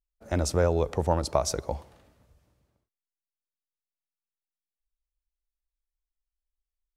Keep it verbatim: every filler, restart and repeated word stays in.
and it's available at Performance Bicycle.